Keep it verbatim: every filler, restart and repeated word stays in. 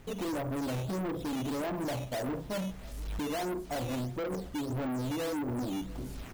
que las relaciones entre ambas parejas se van a romper irremediablemente.